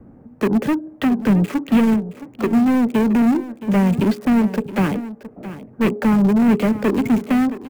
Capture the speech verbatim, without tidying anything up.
tỉnh thức trong từng phút giây, cũng như hiểu đúng và hiểu sâu thực tại. Vậy còn những người trẻ tuổi thì sao?